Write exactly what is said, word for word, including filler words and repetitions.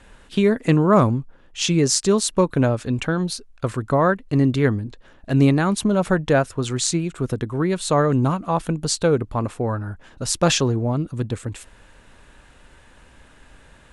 Here in Rome, she is still spoken of in terms of regard and endearment, and the announcement of her death was received with a degree of sorrow not often bestowed upon a foreigner, especially one of a different faith.